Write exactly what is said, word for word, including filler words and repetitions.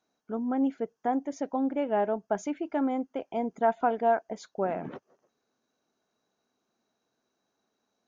Los manifestantes se congregaron pacíficamente en Trafalgar Square.